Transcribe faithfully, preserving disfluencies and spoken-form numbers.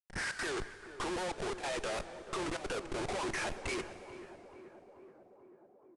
是中国古代的重要的文矿产地。